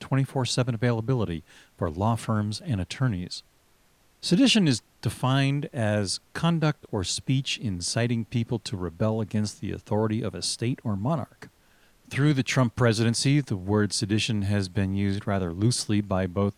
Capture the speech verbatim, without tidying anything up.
twenty-four seven availability for law firms and attorneys. Sedition is defined as conduct or speech inciting people to rebel against the authority of a state or monarch. Through the Trump presidency, the word sedition has been used rather loosely by both